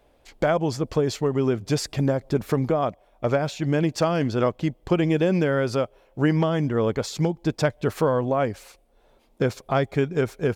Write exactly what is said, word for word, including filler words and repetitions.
Babel's the place where we live disconnected from God. I've asked you many times, and I'll keep putting it in there as a reminder, like a smoke detector for our life. If I could, if if